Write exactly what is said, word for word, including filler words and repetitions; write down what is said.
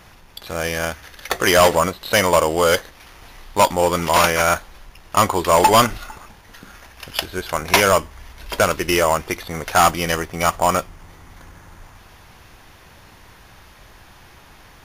It's a uh, pretty old one. It's seen a lot of work, a lot more than my uh, uncle's old one, which is this one here. I've done a video on fixing the carby and everything up on it.